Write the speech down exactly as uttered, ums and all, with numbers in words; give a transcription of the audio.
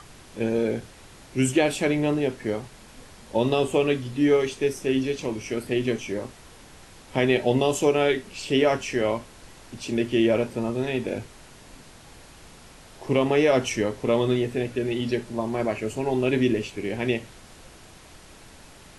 Ee, rüzgar Sharingan'ı yapıyor. Ondan sonra gidiyor işte Sage'e çalışıyor. Sage açıyor. Hani ondan sonra şeyi açıyor. İçindeki yaratığın adı neydi? Kurama'yı açıyor. Kurama'nın yeteneklerini iyice kullanmaya başlıyor. Sonra onları birleştiriyor. Hani